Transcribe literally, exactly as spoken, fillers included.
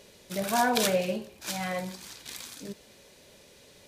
the hard way, and